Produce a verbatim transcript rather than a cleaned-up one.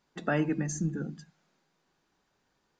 beigemessen wird.